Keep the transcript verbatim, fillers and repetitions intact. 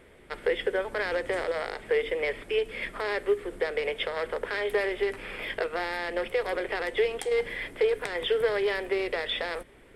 افزایش پیدا میکنه. البته حالا افزایش نسبی خواهد بود، حدوداً بین چهار تا پنج درجه. و نکته قابل توجه این که طی پنج روز آینده در شرق